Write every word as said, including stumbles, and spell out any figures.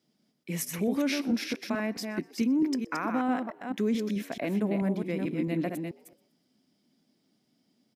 historisch ein Stück weit bedingt, aber durch die Veränderungen, die wir eben in den letzten